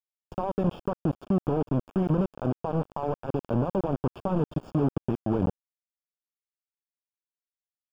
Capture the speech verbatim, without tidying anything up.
Solve instructed two goals in three minutes and Sun Power added another one for China to seal the big win.